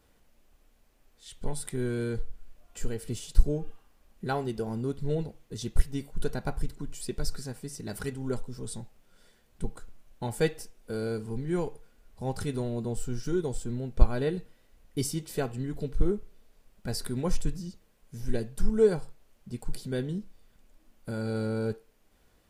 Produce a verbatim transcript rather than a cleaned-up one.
Je pense que tu réfléchis trop. Là, on est dans un autre monde. J'ai pris des coups. Toi, t'as pas pris de coups. Tu sais pas ce que ça fait. C'est la vraie douleur que je ressens. Donc, en fait, euh, vaut mieux rentrer dans, dans ce jeu, dans ce monde parallèle. Essayer de faire du mieux qu'on peut. Parce que moi, je te dis, vu la douleur des coups qu'il m'a mis, euh,